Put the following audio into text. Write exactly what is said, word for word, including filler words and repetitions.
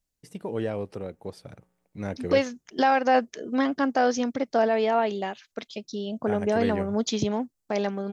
¿Artístico o ya otra cosa? Nada que ver. Pues la verdad me ha encantado siempre toda la vida bailar, porque aquí en Ah, Colombia qué bailamos bello. muchísimo, bailamos